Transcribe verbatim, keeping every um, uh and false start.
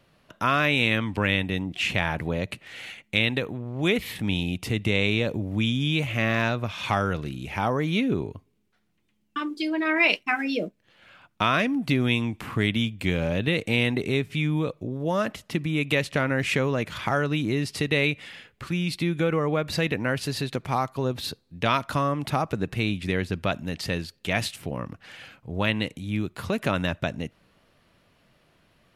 I am Brandon Chadwick, and with me today we have Harley. How are you? I'm doing all right. How are you? I'm doing pretty good, and if you want to be a guest on our show like Harley is today, please do go to our website at narcissist apocalypse dot com. Top of the page, there's a button that says guest form. When you click on that button, it